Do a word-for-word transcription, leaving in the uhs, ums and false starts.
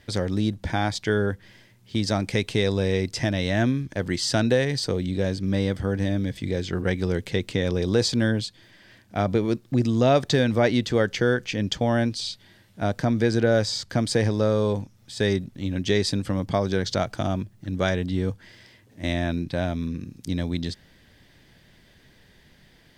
is our lead pastor. He's on K K L A ten a.m. every Sunday, so you guys may have heard him if you guys are regular K K L A listeners. Uh, but we'd love to invite you to our church in Torrance. Uh, come visit us. Come say hello. Say, you know, Jason from apologetics dot com invited you. And, um, you know, we just...